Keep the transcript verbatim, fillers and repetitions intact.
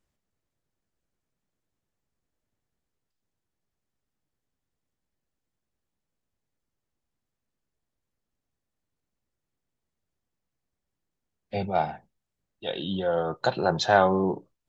Em à, vậy giờ cách làm sao